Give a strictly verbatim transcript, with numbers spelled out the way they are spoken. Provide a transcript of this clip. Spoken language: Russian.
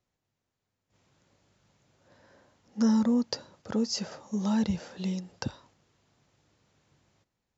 народ против ларри флинта